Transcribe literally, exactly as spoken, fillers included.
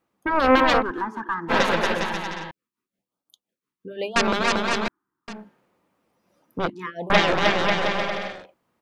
ไม่ไม่ไม่หยุดราชการรู้หรือยังหยุดยาวด้วย